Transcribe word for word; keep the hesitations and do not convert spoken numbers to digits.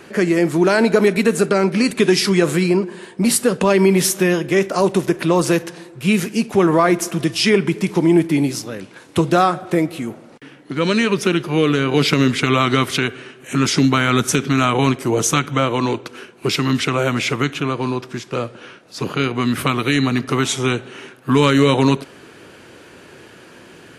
ואולי אני גם אגיד את זה באנגלית כדי שהוא יבין, מיסטר Prime Minister, get out of the closet, give equal rights to the G L B T community in Israel. תודה, thank you. וגם אני רוצה לקרוא לראש הממשלה, אגב, שאין לו שום בעיה לצאת מן הארון, כי הוא עסק בארונות. ראש הממשלה היה משווק של ארונות, כפי שאתה זוכר, במפעל רים. אני מקווה שזה לא היו ארונות.